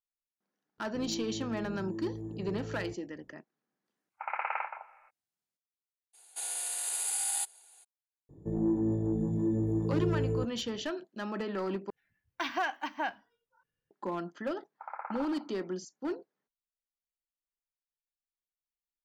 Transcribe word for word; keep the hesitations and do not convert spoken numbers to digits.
അതിനുശേഷം വേണം നമുക്ക് ഇതിനെ ഫ്രൈ ചെയ്തെടുക്കാൻ. ഒരു മണിക്കൂറിന് ശേഷം നമ്മുടെ ലോലിപോപ്പ് കോൺഫ്ലോർ മൂന്ന് ടേബിൾ സ്പൂൺ